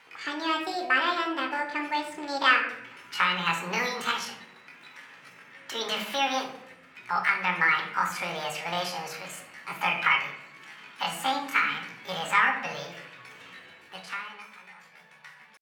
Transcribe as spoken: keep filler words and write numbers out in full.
관여하지 말아야 한다고 경고했습니다. China has no intention to interfere in or undermine Australia's relations with a third party. At the same time, it is our belief that China